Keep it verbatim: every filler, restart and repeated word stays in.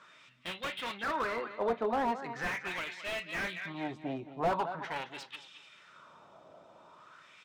And what you'll know is, or what you'll learn is exactly what I said. Now you can use the level control of this